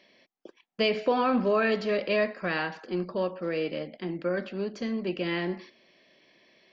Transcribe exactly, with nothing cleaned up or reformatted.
They formed Voyager Aircraft, Incorporated and Burt Rutan began